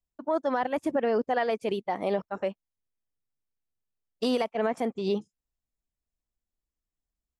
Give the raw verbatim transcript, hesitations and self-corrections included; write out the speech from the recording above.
Yo puedo tomar leche, pero me gusta la lecherita en los cafés. Y la crema chantilly.